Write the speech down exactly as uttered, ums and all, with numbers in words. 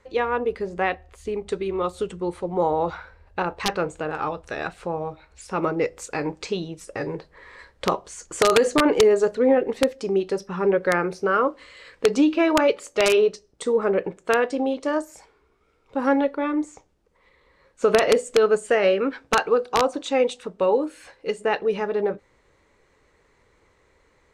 yarn because that seemed to be more suitable for more uh, patterns that are out there for summer knits and tees and tops. So this one is a three hundred fifty meters per one hundred grams now. The D K weight stayed two hundred thirty meters per one hundred grams. So that is still the same, but what also changed for both is that we have it in a